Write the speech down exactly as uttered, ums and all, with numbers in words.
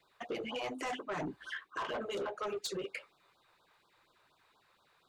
Erbyn hen Derwen ar ymyl y goedwig.